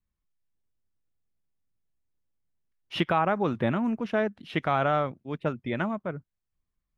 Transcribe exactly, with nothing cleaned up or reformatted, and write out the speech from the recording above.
शिकारा बोलते हैं ना उनको, शायद शिकारा वो चलती है ना वहां पर।